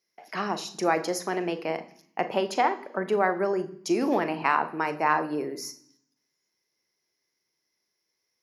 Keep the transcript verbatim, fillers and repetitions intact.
gosh, do I just want to make a, a paycheck, or do I really do want to have my values